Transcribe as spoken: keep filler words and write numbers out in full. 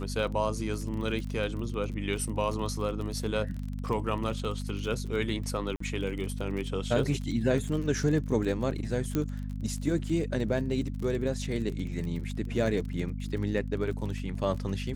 Mesela bazı yazılımlara ihtiyacımız var. Biliyorsun bazı masalarda mesela programlar çalıştıracağız. Öyle insanlara bir şeyler göstermeye çalışacağız. Kanka işte İzaysu'nun da şöyle bir problem var. İzaysu istiyor ki hani ben de gidip böyle biraz şeyle ilgileneyim. İşte P R yapayım. İşte milletle böyle konuşayım falan, tanışayım.